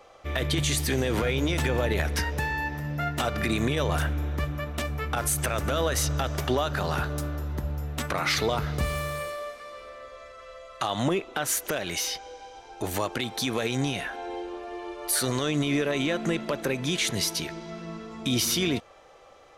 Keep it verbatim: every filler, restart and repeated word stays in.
Отечественной войне говорят: отгремела, отстрадалась, отплакала, прошла. А мы остались, вопреки войне, ценой невероятной по трагичности и силе